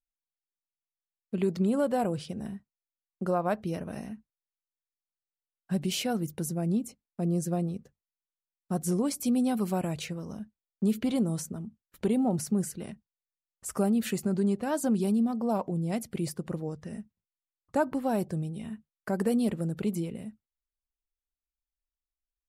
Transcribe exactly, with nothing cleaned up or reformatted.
Людмила Дорохина. Глава первая. Обещал ведь позвонить, а не звонит. От злости меня выворачивало. Не в переносном, в прямом смысле. Склонившись над унитазом, я не могла унять приступ рвоты. Так бывает у меня, когда нервы на пределе.